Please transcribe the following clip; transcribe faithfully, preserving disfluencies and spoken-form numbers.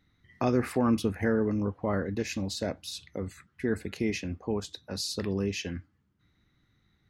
Other forms of heroin require additional steps of purification post-acetylation.